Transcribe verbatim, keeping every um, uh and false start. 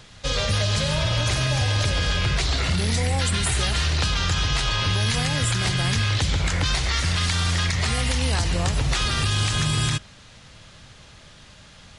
voyage, monsieur. Bon voyage, madame. Bienvenue à bord.